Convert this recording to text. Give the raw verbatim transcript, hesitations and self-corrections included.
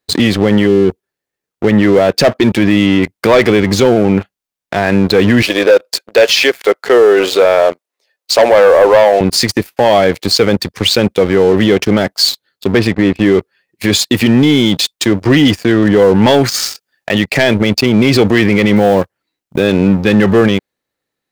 is when you when you uh, tap into the glycolytic zone, and uh, usually that that shift occurs uh, somewhere around sixty-five to seventy percent of your V O two max. So basically, if you if you if you need to breathe through your mouth and you can't maintain nasal breathing anymore, then then you're burning